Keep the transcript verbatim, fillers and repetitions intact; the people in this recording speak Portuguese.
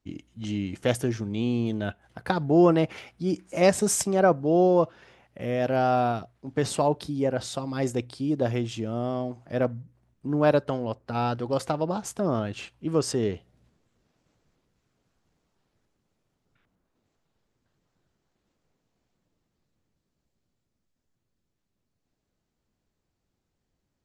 de festa junina, acabou, né? E essa sim era boa, era um pessoal que era só mais daqui da região, era não era tão lotado, eu gostava bastante. E você?